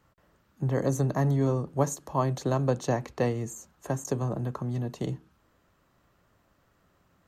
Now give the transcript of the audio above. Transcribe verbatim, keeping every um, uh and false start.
There is an annual West Point Lumberjack Days festival in the community.